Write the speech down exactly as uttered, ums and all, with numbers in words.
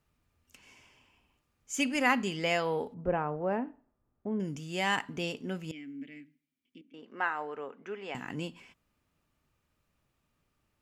Seguirà di Leo Brouwer Un dia de noviembre e di Mauro Giuliani